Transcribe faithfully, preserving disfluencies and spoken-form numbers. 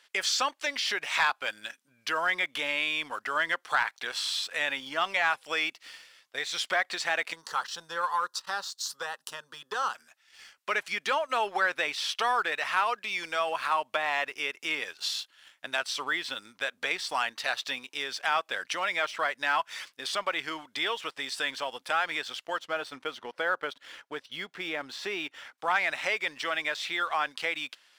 If something should happen during a game or during a practice and a young athlete they suspect has had a concussion, there are tests that can be done. But if you don't know where they started, how do you know how bad it is? And that's the reason that baseline testing is out there. Joining us right now is somebody who deals with these things all the time. He is a sports medicine physical therapist with U P M C. Brian Hagan joining us here on Katie.